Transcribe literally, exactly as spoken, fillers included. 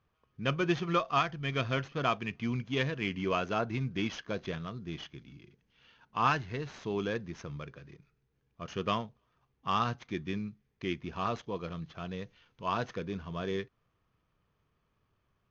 नब्बे दशमलव आठ मेगाहर्ट्ज पर आपने ट्यून किया है रेडियो आजाद हिंद, देश का चैनल देश के लिए। आज है सोलह दिसंबर का दिन और श्रोताओं, आज के दिन के इतिहास को अगर हम छाने तो आज का दिन हमारे